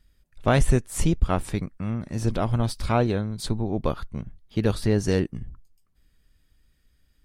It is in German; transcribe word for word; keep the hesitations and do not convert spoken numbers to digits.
Weiße Zebrafinken sind auch in Australien zu beobachten, jedoch sehr selten.